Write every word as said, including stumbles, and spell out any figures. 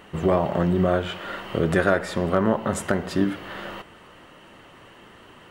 voir en images euh, des réactions vraiment instinctives.